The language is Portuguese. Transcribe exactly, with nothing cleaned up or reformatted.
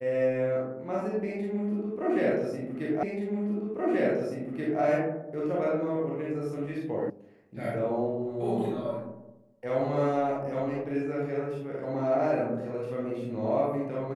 Eh, mas depende muito do projeto, assim, porque depende muito do projeto, assim, porque ah, eu trabalho numa organização de esporte. Certo. Pô, que da Então, hora. é uma é uma empresa relativa é uma área relativamente nova, então